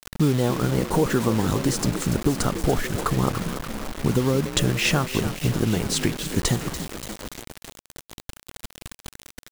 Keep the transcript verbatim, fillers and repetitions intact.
We were now only a quarter of a mile distant from the built-up portion of Kauai, where the road turned sharply into the main street of the town.